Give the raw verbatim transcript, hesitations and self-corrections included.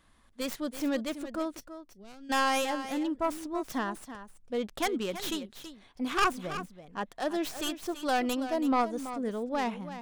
This would seem a difficult, well nigh an impossible task, but it can be achieved, and has been, at other seats of learning than modest little Wareham.